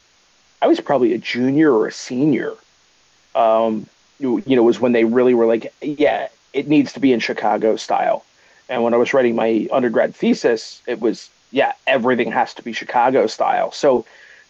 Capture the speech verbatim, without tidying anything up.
I was probably a junior or a senior. Um, you, you know, was when they really were like, yeah, it needs to be in Chicago style. And when I was writing my undergrad thesis, it was, yeah, everything has to be Chicago style. So